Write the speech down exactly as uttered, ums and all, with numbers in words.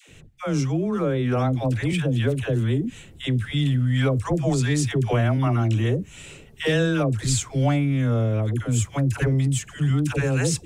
Un jour, là, il a rencontré Geneviève Calvé et puis il lui a proposé ses poèmes en anglais. Elle a pris soin, euh, avec un soin très méticuleux, très respectueux,